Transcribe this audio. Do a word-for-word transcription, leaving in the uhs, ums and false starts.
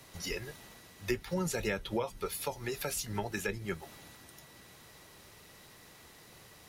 quotidienne, des points aléatoires peuvent former facilement des alignements.